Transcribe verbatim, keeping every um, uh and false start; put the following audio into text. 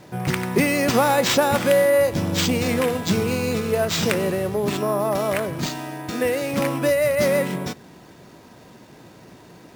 E vai saber se um dia seremos nós. Nenhum beijo